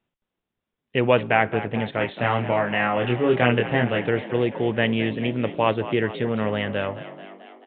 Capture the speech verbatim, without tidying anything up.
it was backlit. I think it's got a sound bar now. It just really kind of depends. Like, there's really cool venues, and even the Plaza Theater too in Orlando.